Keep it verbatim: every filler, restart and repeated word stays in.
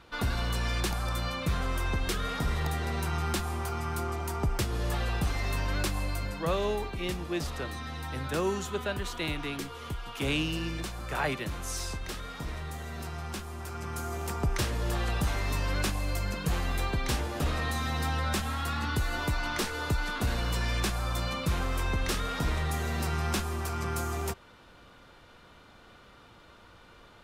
Grow in wisdom, and those with understanding gain guidance.